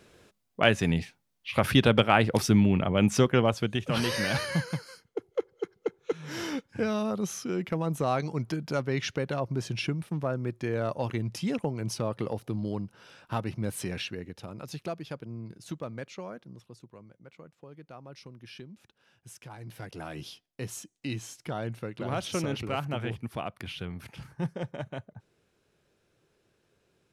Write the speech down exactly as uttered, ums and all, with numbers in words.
weiß ich nicht, schraffierter Bereich auf the Moon, aber ein Zirkel war es für dich noch nicht mehr. Ja, das äh, kann man sagen. Und äh, da werde ich später auch ein bisschen schimpfen, weil mit der Orientierung in Circle of the Moon habe ich mir sehr schwer getan. Also ich glaube, ich habe in Super Metroid, in unserer Super Metroid-Folge damals schon geschimpft. Es ist kein Vergleich. Es ist kein Vergleich. Du hast schon in Sprachnachrichten vorab geschimpft.